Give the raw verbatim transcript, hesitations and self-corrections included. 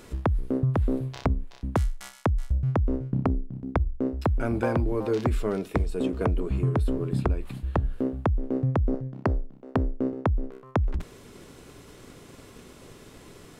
And then well, the different things that you can do here as well is like